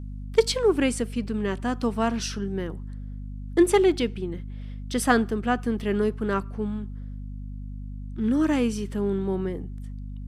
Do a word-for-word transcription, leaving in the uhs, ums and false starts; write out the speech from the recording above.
De ce nu vrei să fii dumneata tovarășul meu? Înțelege bine ce s-a întâmplat între noi până acum." Nora ezită un moment.